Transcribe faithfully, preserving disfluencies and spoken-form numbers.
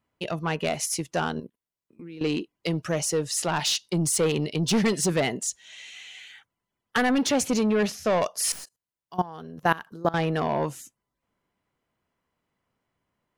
of my guests who've done really impressive slash insane endurance events. And I'm interested in your thoughts on that line of